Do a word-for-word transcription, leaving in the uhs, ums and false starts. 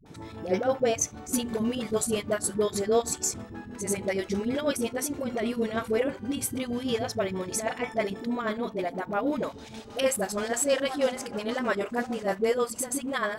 y a López cinco mil doscientas doce dosis. sesenta y ocho mil novecientas cincuenta y uno fueron distribuidas para inmunizar al talento humano de la etapa uno. Estas son las seis regiones que tienen la mayor cantidad de dosis asignadas